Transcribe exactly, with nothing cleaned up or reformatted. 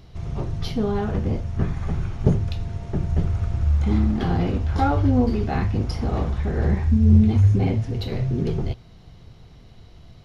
chill out a bit. And I probably won't be back until her next meds, which are at midnight.